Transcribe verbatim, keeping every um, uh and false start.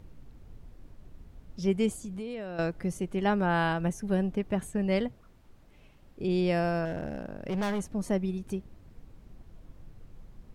J'ai décidé euh, que c'était là ma, ma souveraineté personnelle et, euh, et ma responsabilité.